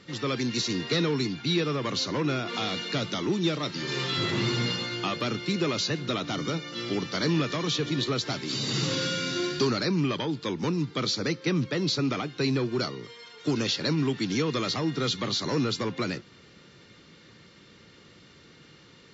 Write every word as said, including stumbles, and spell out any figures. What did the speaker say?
de la vint-i-cinquena Olimpíada de Barcelona a Catalunya Ràdio. A partir de les set de la tarda, portarem la torxa fins l'estadi. Donarem la volta al món per saber què en pensen de l'acte inaugural. Coneixerem l'opinió de les altres Barcelones del planeta.